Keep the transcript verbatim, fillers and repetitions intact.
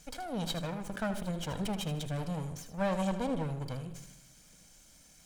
between each other with a confidential interchange of ideas, where they had been during the day,